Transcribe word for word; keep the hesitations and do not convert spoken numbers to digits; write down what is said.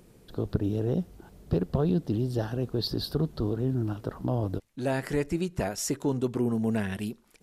scoprire per poi utilizzare queste strutture in un altro modo. La creatività, secondo Bruno Munari,